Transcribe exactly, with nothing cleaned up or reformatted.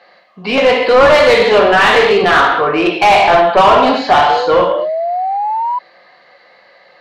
Direttore del Giornale di Napoli è Antonio Sasso.